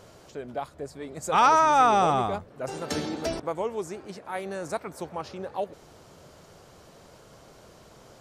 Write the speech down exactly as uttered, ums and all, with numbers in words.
Im Dach, deswegen ist das ah. alles ein bisschen geräumiger. Das ist natürlich, bei Volvo sehe ich eine Sattelzugmaschine auch